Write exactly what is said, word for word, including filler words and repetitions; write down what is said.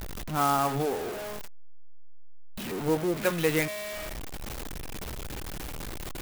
हाँ वो वो भी एकदम लेजेंड।